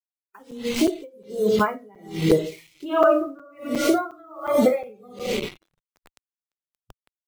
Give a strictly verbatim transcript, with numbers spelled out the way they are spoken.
A gente percebeu mais ainda. E eu ainda não me disse, não, não, André, vamos ver.